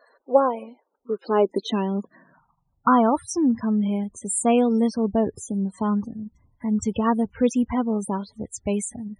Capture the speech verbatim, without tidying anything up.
"Why," replied the child, "I often come here to sail little boats in the fountain, and to gather pretty pebbles out of its basin."